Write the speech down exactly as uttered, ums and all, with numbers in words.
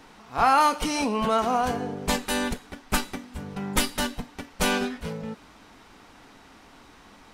aking mahal.